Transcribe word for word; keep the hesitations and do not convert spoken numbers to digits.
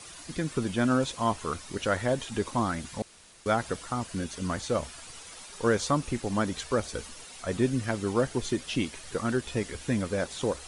Thank him for the generous offer, which I had to decline owing to lack of confidence in myself. Or as some people might express it, I didn't have the requisite cheek to undertake a thing of that sort.